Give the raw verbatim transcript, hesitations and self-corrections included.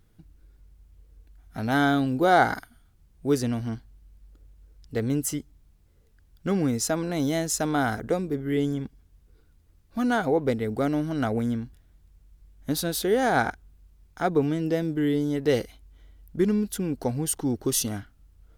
anaa ngua a wodzi no ho. Dɛm nti, no mu nsɛm no nyɛ nsɛm a dɔm bebree nyim. Hɔn a wɔbɛn egua no ho na wonyim. Nsonsoe a aba mu ndɛ mber yi nye dɛ, binom tum kɔ ho skuul kosua.